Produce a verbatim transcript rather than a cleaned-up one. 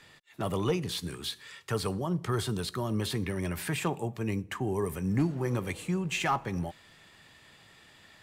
Now, the latest news tells of one person that's gone missing during an official opening tour of a new wing of a huge shopping mall.